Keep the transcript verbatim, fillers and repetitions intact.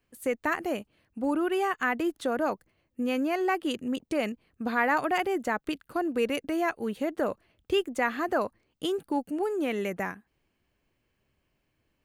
ᱥᱮᱛᱟᱜ ᱨᱮ ᱵᱩᱨᱩ ᱨᱮᱭᱟᱜ ᱟᱹᱰᱤ ᱪᱚᱨᱚᱠ ᱧᱮᱧᱮᱞ ᱞᱟᱹᱜᱤᱫ ᱢᱤᱫᱴᱟᱝ ᱵᱷᱟᱲᱟ ᱚᱲᱟᱜ ᱨᱮ ᱡᱟᱹᱯᱤᱫ ᱠᱷᱚᱱ ᱵᱮᱨᱮᱫ ᱨᱮᱭᱟᱜ ᱩᱭᱦᱟᱹᱨ ᱫᱚ ᱴᱷᱤᱠ ᱡᱟᱦᱟᱸ ᱫᱚ ᱤᱧ ᱠᱩᱠᱢᱩᱧ ᱧᱮᱞ ᱞᱮᱫᱟ ᱾